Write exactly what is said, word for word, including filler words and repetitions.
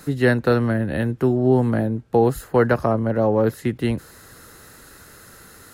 Three gentlemen and two women pose for the camera while sitting